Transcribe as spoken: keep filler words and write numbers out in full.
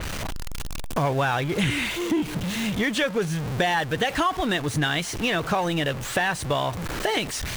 Oh, wow. Your joke was bad, but that compliment was nice. You know, calling it a fastball. Thanks.